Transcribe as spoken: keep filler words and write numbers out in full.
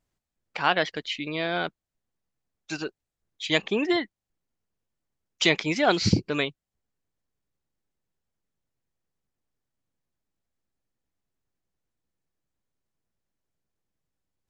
Cara, acho que eu tinha. Tinha quinze. Tinha quinze anos também.